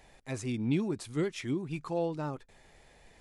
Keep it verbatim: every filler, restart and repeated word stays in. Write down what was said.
As he knew its virtue, he called out,